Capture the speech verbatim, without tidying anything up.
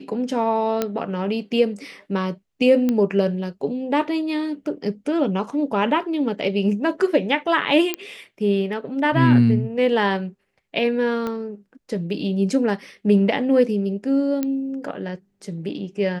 cũng cho bọn nó đi tiêm, mà tiêm một lần là cũng đắt đấy nhá, tức, tức là nó không quá đắt nhưng mà tại vì nó cứ phải nhắc lại ấy, thì nó cũng đắt á. Thế Ừ. nên là em ờ, chuẩn bị, nhìn chung là mình đã nuôi thì mình cứ ừm, gọi là chuẩn bị kìa